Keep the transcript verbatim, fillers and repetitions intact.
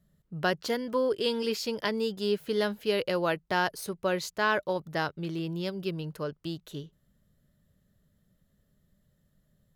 ꯕꯆꯆꯟꯕꯨ ꯏꯪ ꯂꯤꯁꯤꯡ ꯑꯅꯤꯒꯤ ꯐꯤꯜꯝꯐꯦꯌꯔ ꯑꯦꯋꯥꯔ꯭ꯗꯇ ꯁꯨꯄꯔꯁ꯭ꯇꯥꯔ ꯑꯣꯐ ꯗ ꯃꯤꯂꯦꯅꯤꯌꯝꯒꯤ ꯃꯤꯡꯊꯣꯜ ꯄꯤꯈꯤ꯫